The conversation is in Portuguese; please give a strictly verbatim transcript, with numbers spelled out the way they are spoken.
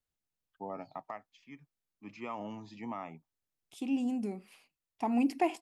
fora, a partir do dia onze de maio. Que lindo. Tá muito